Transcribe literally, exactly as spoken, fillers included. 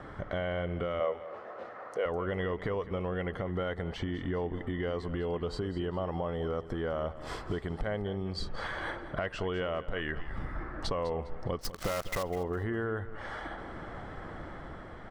and uh, yeah, we're gonna go kill it, and then we're gonna come back and cheat. You'll, you guys will be able to see the amount of money that the uh, the companions actually uh, pay you. So let's fast travel over here.